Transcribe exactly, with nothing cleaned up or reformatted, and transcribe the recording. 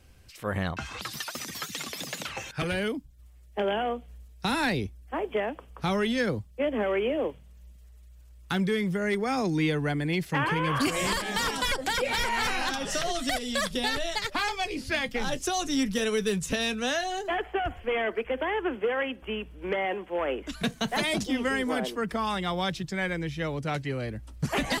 for him. Hello? Hello. Hi. Hi, Jeff. How are you? Good. How are you? I'm doing very well, Leah Remini from ah! King of Queens. Yeah! I told you you'd get it. How many seconds? I told you you'd get it within ten, man. That's not fair because I have a very deep man voice. Thank you very much one. for calling. I'll watch you tonight on the show. We'll talk to you later.